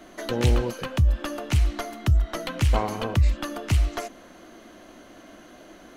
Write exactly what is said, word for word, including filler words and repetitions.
五、八。